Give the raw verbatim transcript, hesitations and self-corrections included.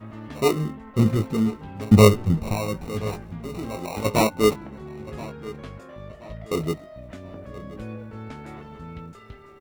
certain interesting numbers and parts that are, this is a lot about this, about this, about this.